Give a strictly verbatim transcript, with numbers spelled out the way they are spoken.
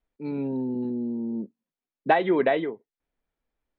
อืม ได้อยู่ ๆ